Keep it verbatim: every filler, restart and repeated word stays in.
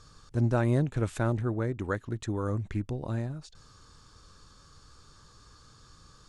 Then Diane could have found her way directly to her own people, I asked.